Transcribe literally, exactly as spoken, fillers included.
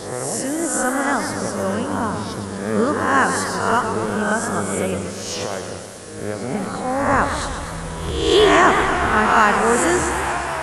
As soon as someone else was going off, Blue House stopped he must not say it, and called out, "Help, my five horses!